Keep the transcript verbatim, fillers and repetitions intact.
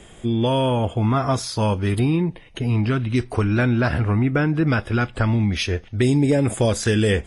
الله مع الصابرین که اینجا دیگه کلن لحن رو میبنده، مطلب تموم میشه. به این میگن فاصله.